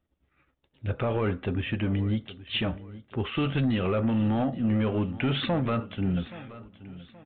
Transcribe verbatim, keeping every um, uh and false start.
La parole est à Monsieur Dominique Tian, pour soutenir l'amendement numéro deux cent vingt-neuf.